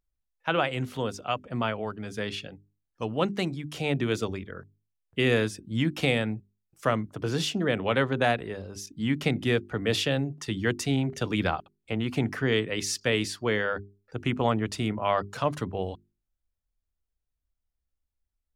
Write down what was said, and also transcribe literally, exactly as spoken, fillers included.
How do I influence up in my organization? But one thing you can do as a leader is you can, from the position you're in, whatever that is, you can give permission to your team to lead up. And you can create a space where the people on your team are comfortable